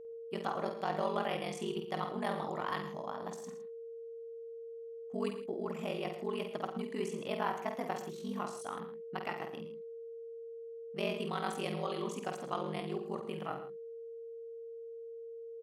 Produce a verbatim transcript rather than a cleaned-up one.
jota odottaa dollareiden siivittämä unelmaura N H L:ssä. Huippu-urheilijat kuljettavat nykyisin eväät kätevästi hihassaan, mä käkätin. Veeti manasi ja nuoli lusikasta valuneen jogurtin ran.